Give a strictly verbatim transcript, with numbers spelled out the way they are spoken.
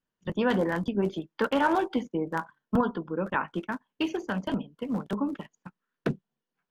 dell'Antico Egitto era molto estesa, molto burocratica e sostanzialmente molto complessa.